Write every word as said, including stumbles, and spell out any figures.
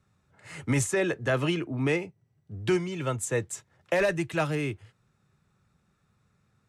Mais celle d'avril ou mai deux mille vingt-sept, elle a déclaré